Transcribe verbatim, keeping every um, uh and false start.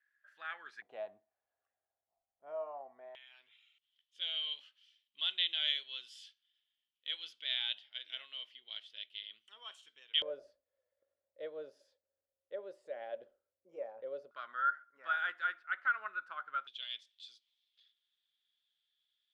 flowers again. Oh, man. So, Monday night was, it was bad. I, I don't know if you watched that game. I watched a bit of it. It was, it was, it was sad. Yeah. It was a bummer. Yeah. But I, I, I kind of wanted to talk about the Giants just